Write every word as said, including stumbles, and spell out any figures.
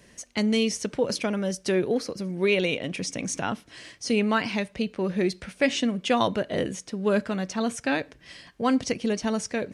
And these support astronomers do all sorts of really interesting stuff. So you might have people whose professional job it is to work on a telescope. One particular telescope